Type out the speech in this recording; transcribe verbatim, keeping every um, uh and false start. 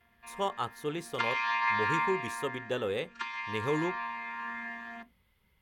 ঊনৈছশ আঠচল্লিশ চনত মহীশূৰ বিশ্ববিদ্যালয়ে নেহৰুক